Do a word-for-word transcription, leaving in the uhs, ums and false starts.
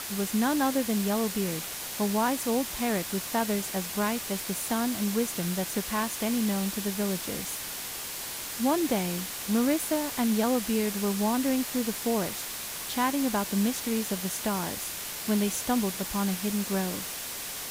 was none other than Yellowbeard, a wise old parrot with feathers as bright as the sun and wisdom that surpassed any known to the villagers. One day, Marissa and Yellowbeard were wandering through the forest, chatting about the mysteries of the stars, when they stumbled upon a hidden grove.